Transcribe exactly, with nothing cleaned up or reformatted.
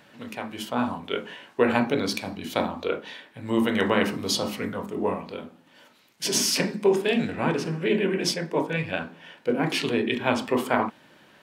and can be found, uh, where happiness can be found, uh, and moving away from the suffering of the world. Uh. It's a simple thing, right? It's a really, really simple thing, uh, but actually it has profound